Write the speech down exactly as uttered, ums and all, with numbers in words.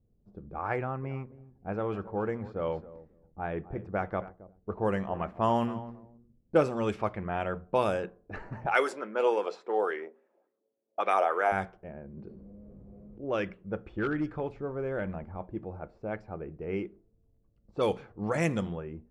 have died on me as I was recording, so I picked it back up recording on my phone. Doesn't really fucking matter, but I was in the middle of a story about Iraq and like the purity culture over there and like how people have sex, how they date. So randomly,